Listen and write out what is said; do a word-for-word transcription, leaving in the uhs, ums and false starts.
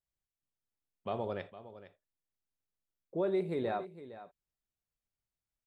Vamos con esto, vamos con esto. ¿Cuál es el, ap-